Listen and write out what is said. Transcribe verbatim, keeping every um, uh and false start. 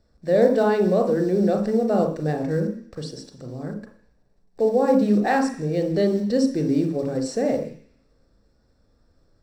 Their dying mother knew nothing about the matter, persisted the Lark. But why do you ask me and then disbelieve what I say?